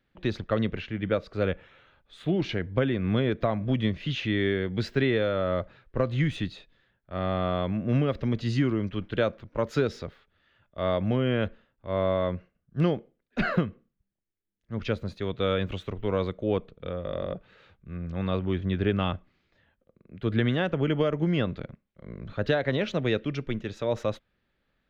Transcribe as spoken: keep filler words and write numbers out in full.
Если бы ко мне пришли ребята и сказали, слушай, блин, мы там будем фичи быстрее продюсить, мы автоматизируем тут ряд процессов, мы, ну, в частности, вот инфраструктура as a code у нас будет внедрена, то для меня это были бы аргументы. Хотя, конечно бы, я тут же поинтересовался,